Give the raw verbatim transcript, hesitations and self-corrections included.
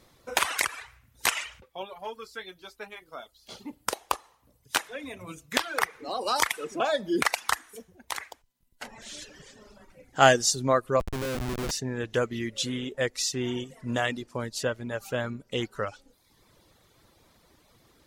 Hold, hold the singing, just the hand claps. The singing was good. I like the singing. Hi, this is Mark Ruffalo, and you're listening to W G X C ninety point seven F M, Acra.